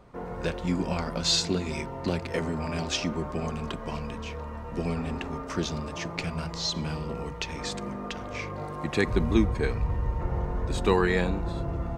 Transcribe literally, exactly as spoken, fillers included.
that you are a slave. Like everyone else, you were born into bondage, born into a prison that you cannot smell or taste or touch. You take the blue pill, the story ends.